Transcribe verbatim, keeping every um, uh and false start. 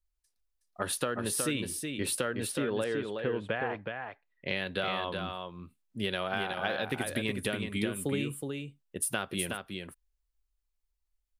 are starting, are to, starting see. to see. You're starting You're to starting see layers, see layers peeled back. back. And, um, and um, you know, I, you know I, I think it's being, think it's done, being beautifully. done beautifully. It's not being, it's not being